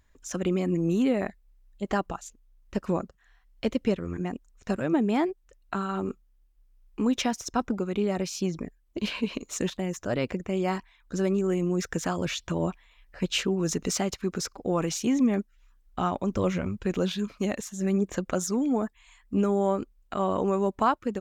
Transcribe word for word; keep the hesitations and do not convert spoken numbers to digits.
в современном мире это опасно. Так вот, это первый момент. Второй момент. А, мы часто с папой говорили о расизме. Смешная история, когда я позвонила ему и сказала, что хочу записать выпуск о расизме, а, он тоже предложил мне созвониться по Zoom, но а, у моего папы